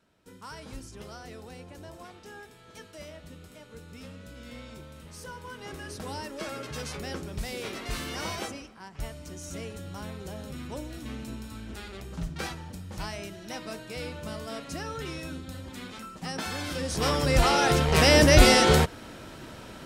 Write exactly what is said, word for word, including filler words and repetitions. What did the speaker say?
I used to lie awake and then wonder if there could ever be someone in this wide world just meant for me. Now I see I had to save my love for you. I never gave my love to you, and through this lonely heart, mending it